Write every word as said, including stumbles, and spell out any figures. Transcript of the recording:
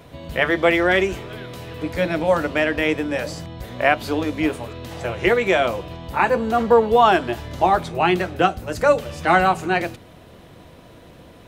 Everybody ready? We couldn't have ordered a better day than this. Absolutely beautiful. So here we go. Item number one, Mark's wind-up duck. Let's go. Start off with